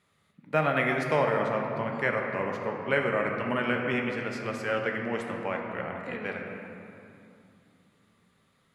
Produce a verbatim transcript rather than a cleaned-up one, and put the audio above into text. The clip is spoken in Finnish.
Tällainenkin story on saatu tuonne kerrottua, koska levyraadit on monille ihmisille sellaisia jotenkin muistonpaikkoja ainakin itselle.